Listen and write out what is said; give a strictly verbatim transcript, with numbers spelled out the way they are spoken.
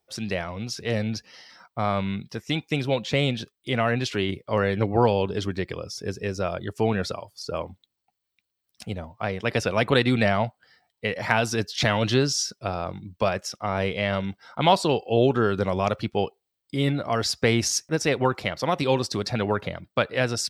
ups and downs, and um, to think things won't change in our industry or in the world is ridiculous. Is is uh, you're fooling yourself. So, you know, I like I said, I like what I do now. It has its challenges, um, but I am I'm also older than a lot of people in our space. Let's say at WordCamps. I'm not the oldest to attend a WordCamp, but as a